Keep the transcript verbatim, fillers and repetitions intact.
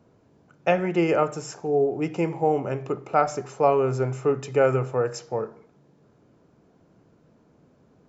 Every day after school, we came home and put plastic flowers and fruit together for export.